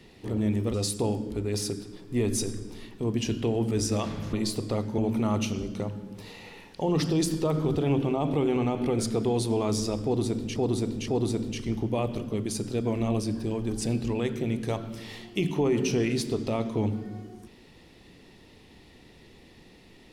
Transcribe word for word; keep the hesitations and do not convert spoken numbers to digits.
Upravljeni vrt za sto pedeset djece. Evo, bit će to obveza isto tako ovog načelnika. Ono što je isto tako trenutno napravljeno, napravljenska dozvola za poduzetnički, poduzetnički, poduzetnički inkubator koji bi se trebao nalaziti ovdje u centru Lekenika i koji će isto tako